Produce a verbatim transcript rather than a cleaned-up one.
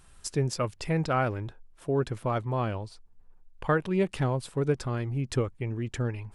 distance of Tent Island, four to five miles, partly accounts for the time he took in returning.